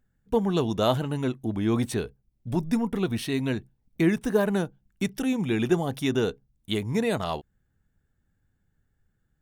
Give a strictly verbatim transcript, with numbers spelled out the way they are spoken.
പ്പമുള്ള ഉദാഹരണങ്ങൾ ഉപയോഗിച്ച് ബുദ്ധിമുട്ടുള്ള വിഷയങ്ങൾ എഴുത്തുകാരന് ഇത്രയും ലളിതമാക്കിയത് എങ്ങനെയാണാവോ?